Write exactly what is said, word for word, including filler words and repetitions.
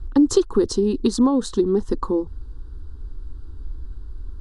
Antiquity is mostly mythical.